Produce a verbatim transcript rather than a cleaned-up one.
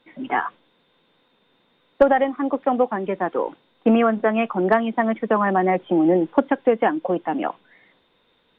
있습니다. 또 다른 한국 정보 관계자도 김 위원장의 건강 이상을 추정할 만한 징후는 포착되지 않고 있다며